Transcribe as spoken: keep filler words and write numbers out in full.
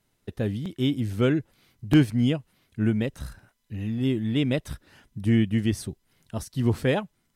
cet avis et ils veulent devenir le maître, les, les maîtres du, du vaisseau. Alors ce qu'il faut faire,